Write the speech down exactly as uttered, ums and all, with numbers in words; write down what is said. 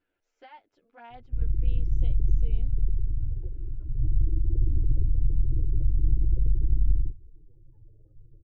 Set red with V six soon.